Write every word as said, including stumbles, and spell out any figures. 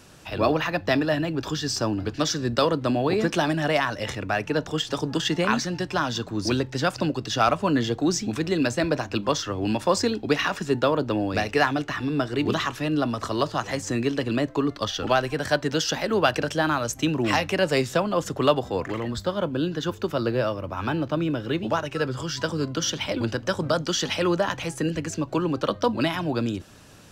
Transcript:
حلو. واول حاجه بتعملها هناك بتخش الساونا، بتنشط الدوره الدمويه وتطلع منها رايقه على الاخر. بعد كده تخش تاخد دش تاني علشان تطلع على الجاكوزي. واللي اكتشفته ما كنتش اعرفه ان الجاكوزي مفيد للمسام بتاعه البشره والمفاصل وبيحفز الدوره الدمويه. بعد كده عملت حمام مغربي، وده حرفيا لما تخلصه هتحس ان جلدك الميت كله اتقشر. وبعد كده خدت دش حلو، وبعد كده طلعنا على ستيم روم، حاجه كده زي الساونا بس كلها بخار. ولو مستغرب من اللي انت شفته فاللي جاي اغرب. عملنا طمي مغربي، وبعد كده بتخش تاخد الدش الحلو. وانت بتاخد بقى الدش الحلو ده هتحس ان انت جسمك كله مترطب وناعم وجميل.